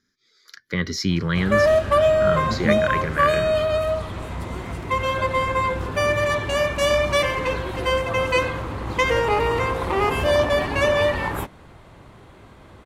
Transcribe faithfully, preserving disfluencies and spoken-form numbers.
fantasy lands. Um, so yeah, I, I can imagine.